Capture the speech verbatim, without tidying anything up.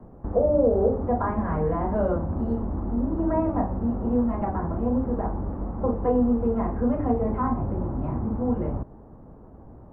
โอ้จะตายหายอยู่แล้วเธออีนี่แม่แบบอีอีดิวงานกับต่างประเทศนี่คือแบบสุดตีจริงๆอ่ะคือไม่เคยเจอชาติไหนเป็นอย่างเงี้ยที่พูดเลย